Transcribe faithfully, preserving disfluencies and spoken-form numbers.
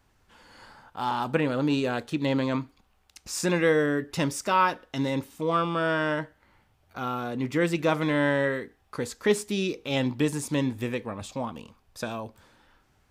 Uh, but anyway, let me uh, keep naming them. Senator Tim Scott, and then former uh, New Jersey Governor Chris Christie, and businessman Vivek Ramaswamy. So